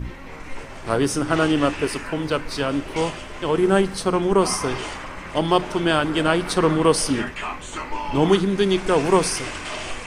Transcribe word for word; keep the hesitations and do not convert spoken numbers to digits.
다윗은 하나님 앞에서 폼 잡지 않고 어린아이처럼 울었어요. 엄마 품에 안긴 아이처럼 울었습니다. 너무 힘드니까 울었어요.